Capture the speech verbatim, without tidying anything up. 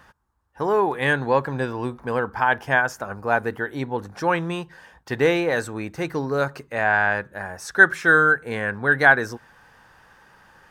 Hello and welcome to the Luke Miller Podcast. I'm glad that you're able to join me today as we take a look at uh, Scripture and where God is